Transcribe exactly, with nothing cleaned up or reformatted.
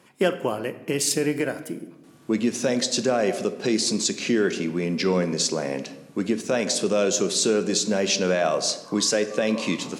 e al quale essere grati. We give thanks today for the peace and security we enjoy in this land. We give thanks for those who have served this nation of ours. We say thank you to the